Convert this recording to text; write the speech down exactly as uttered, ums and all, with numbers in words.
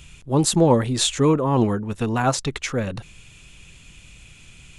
Once more he strode onward with elastic tread.